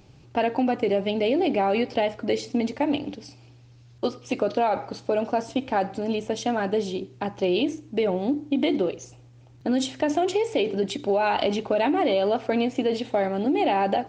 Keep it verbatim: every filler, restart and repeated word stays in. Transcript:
para combater a venda ilegal e o tráfico destes medicamentos. Os psicotrópicos foram classificados em listas chamadas de A três, B um e B dois. A notificação de receita do tipo A é de cor amarela, fornecida de forma numerada